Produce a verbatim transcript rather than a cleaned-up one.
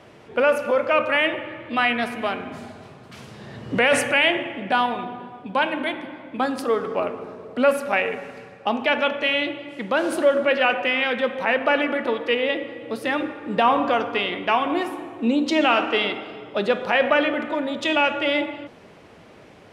Plus four का friend minus one, best friend down one bit बंस road पर plus five. हम क्या करते हैं कि बंस रोड पर जाते हैं और जो फाइव वाली बिट होते हैं उसे हम डाउन करते हैं, डाउन मीन्स नीचे लाते हैं, और जब फाइव वाली बिट को नीचे लाते हैं